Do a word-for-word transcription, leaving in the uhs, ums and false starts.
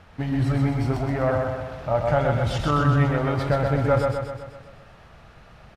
It usually means that we are uh, kind of discouraging or those kind of things. That's